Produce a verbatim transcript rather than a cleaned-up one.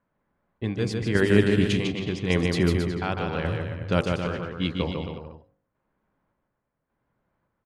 In this period, he changed his name to Adelair, Dutch for eagle.